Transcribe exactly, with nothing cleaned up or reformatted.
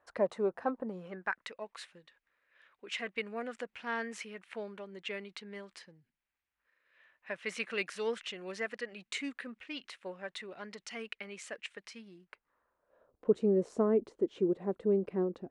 asked her to accompany him back to Oxford, which had been one of the plans he had formed on the journey to Milton. Her physical exhaustion was evidently too complete for her to undertake any such fatigue, putting the sight that she would have to encounter